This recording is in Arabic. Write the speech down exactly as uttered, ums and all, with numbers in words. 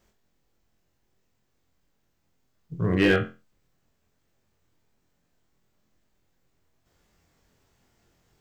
جامد.